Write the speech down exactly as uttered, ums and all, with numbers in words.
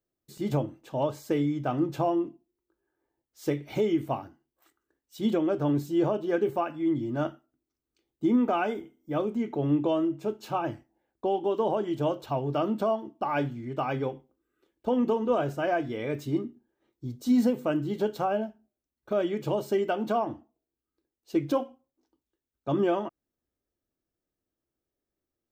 史松坐四等艙食稀飯，史松嘅同事開始有啲發怨言啦。點解有啲共幹出差，個個都可以坐頭等艙大魚大肉，通通都係使阿爺嘅錢，而知識分子出差呢，佢係要坐四等艙食粥咁樣？